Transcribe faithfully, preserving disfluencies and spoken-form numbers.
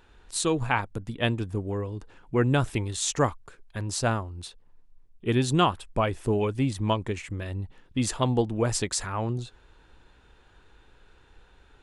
So hap at the end of the world, where nothing is struck and sounds. It is not, by Thor, these monkish men, these humbled Wessex hounds,